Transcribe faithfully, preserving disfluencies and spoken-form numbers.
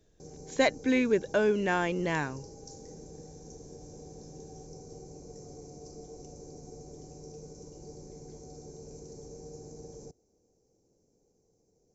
Set blue with oh nine now.